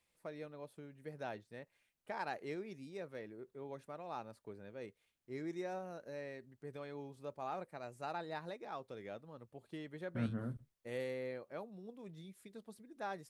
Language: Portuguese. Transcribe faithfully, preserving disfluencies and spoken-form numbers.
faria um negócio de verdade, né? Cara, eu iria, velho. Eu, eu gosto de marolar nas coisas, né, velho? Eu iria, é, me perdão aí o uso da palavra, cara, zaralhar legal, tá ligado, mano? Porque, veja bem, Uhum. é, é um mundo de infinitas possibilidades,